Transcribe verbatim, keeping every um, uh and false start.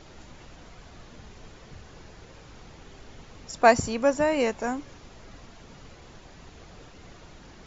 спасибо за это